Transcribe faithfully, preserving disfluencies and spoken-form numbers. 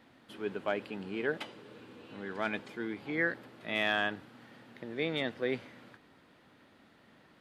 with the Viking heater. And we run it through here, and conveniently